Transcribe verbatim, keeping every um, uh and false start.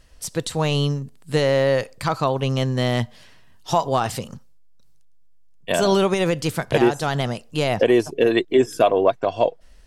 between the cuckolding and the hot wifing. Yeah. It's a little bit of a different power dynamic. Yeah. It is, it is subtle. Like the hot,